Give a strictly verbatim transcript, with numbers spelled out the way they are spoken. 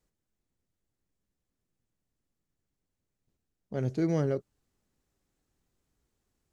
Bueno, estuvimos en lo